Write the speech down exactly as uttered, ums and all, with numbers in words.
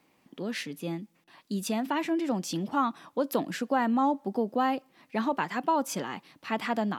多时间。以前发生这种情况，我总是怪猫不够乖，然后把它抱起来，拍它的脑